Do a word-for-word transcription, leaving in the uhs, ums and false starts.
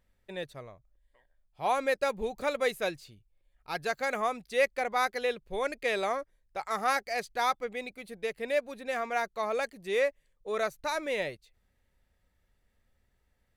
देने छलहुँ। हम एतऽ भूखल बैसल छी आ जखन हम चेक करबाक लेल फोन कयलहुँ तऽ अहाँक स्टाफ बिनु किछु देखने बुझने हमरा कहलक जे ओ रस्तामे अछि।